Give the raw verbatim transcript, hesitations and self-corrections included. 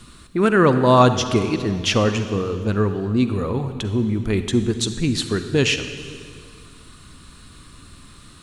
You enter a lodge gate in charge of a venerable Negro, to whom you pay two bits apiece for admission.